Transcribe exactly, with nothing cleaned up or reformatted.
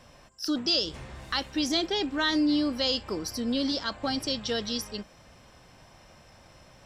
Today, I presented brand new vehicles to newly appointed judges in